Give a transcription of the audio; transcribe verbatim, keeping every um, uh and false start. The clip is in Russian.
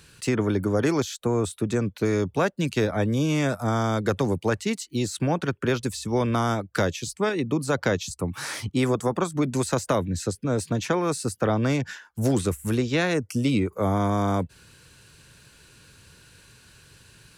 Говорилось, что студенты-платники, они а, готовы платить и смотрят прежде всего на качество, идут за качеством. И вот вопрос будет двусоставный. Со, сначала со стороны вузов. Влияет ли... А,